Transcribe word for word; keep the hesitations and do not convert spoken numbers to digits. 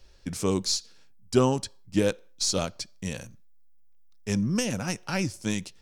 folks, don't get sucked in. And man, I, I think